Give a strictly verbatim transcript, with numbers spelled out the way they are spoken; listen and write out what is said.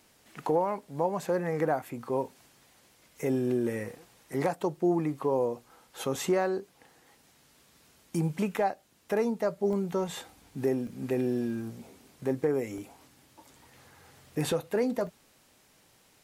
Como vamos a ver en el gráfico, el, el gasto público social implica treinta puntos del, del, del P B I. De esos treinta